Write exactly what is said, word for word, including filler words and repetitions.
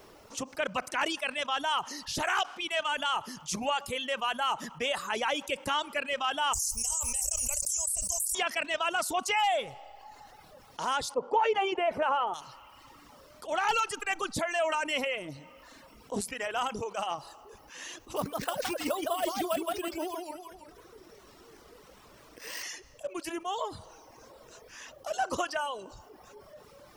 छुपकर बदकारी करने वाला, शराब पीने वाला, जुआ खेलने वाला, बेहयाई के काम करने वाला, नामहरम लड़कियों से दोस्तियां करने वाला, सोचे आज तो कोई नहीं देख रहा, उड़ा लो जितने गुलछड़े उड़ाने हैं। उस दिन ऐलान होगा मुजरिमों अलग हो जाओ,